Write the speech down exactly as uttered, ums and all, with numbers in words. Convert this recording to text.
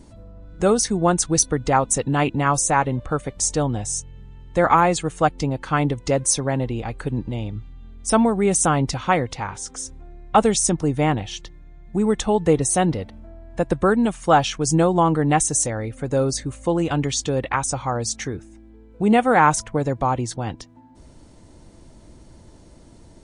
Those who once whispered doubts at night now sat in perfect stillness, their eyes reflecting a kind of dead serenity I couldn't name. Some were reassigned to higher tasks. Others simply vanished. We were told they'd ascended, that the burden of flesh was no longer necessary for those who fully understood Asahara's truth. We never asked where their bodies went.